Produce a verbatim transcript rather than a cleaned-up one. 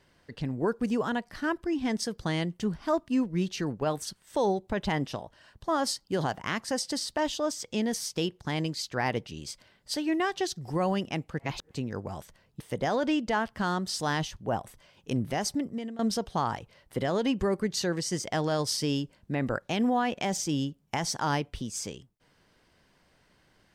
can work with you on a comprehensive plan to help you reach your wealth's full potential. Plus, you'll have access to specialists in estate planning strategies, so you're not just growing and protecting your wealth. Fidelity.com slash wealth. Investment minimums apply. Fidelity Brokerage Services, L L C, member N Y S E, S I P C.